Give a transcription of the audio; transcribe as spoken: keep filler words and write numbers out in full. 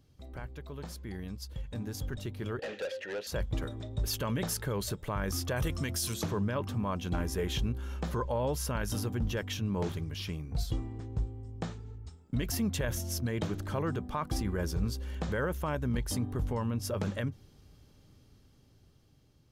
Practical experience in this particular industrial sector. Stomixco supplies static mixers for melt homogenization for all sizes of injection molding machines. Mixing tests made with colored epoxy resins verify the mixing performance of an empty